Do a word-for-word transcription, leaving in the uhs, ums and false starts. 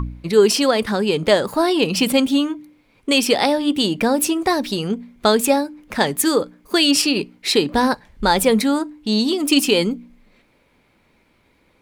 若世外桃源的花园式餐厅，内设 L E D 高清大屏，包厢、卡座、会议室、水吧、麻将桌一应俱全。